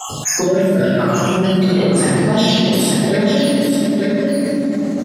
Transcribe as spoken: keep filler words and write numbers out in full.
Going for documented questions and questions.